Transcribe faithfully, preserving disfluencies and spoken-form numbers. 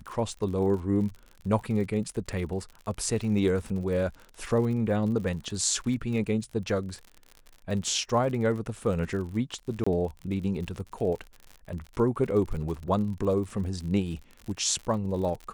across the lower room, knocking against the tables, upsetting the earthenware, throwing down the benches, sweeping against the jugs, and striding over the furniture, reached the door leading into the court, and broke it open with one blow from his knee, which sprung the lock.